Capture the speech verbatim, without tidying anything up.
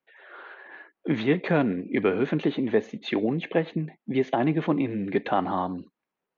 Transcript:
Wir können über öffentliche Investitionen sprechen, wie es einige von Ihnen getan haben.